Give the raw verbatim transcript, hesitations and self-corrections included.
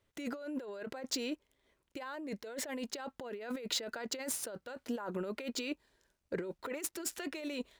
तिगोवन दवरपाची त्या नितळसाणीच्या पर्यवेक्षकाचे सतत लागणुकेची रोखडीच तुस्त केली